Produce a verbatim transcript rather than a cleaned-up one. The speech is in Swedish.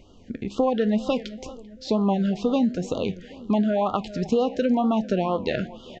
får den effekt som man har förväntat sig. Man har aktiviteter och man mäter av det.